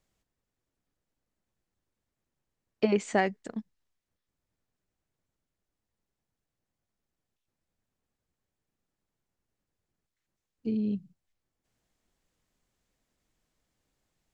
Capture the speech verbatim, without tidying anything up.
Exacto. Sí.